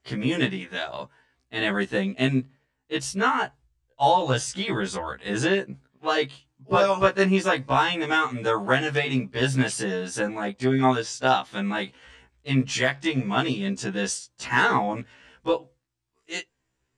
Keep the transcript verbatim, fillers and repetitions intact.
community, though, and everything. And it's not all a ski resort, is it? Like, but, well, but then he's, like, buying them out, and they're renovating businesses and, like, doing all this stuff and, like, injecting money into this town. But it